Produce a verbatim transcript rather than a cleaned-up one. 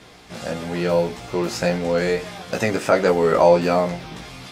and we all go the same way. I think the fact that we're all young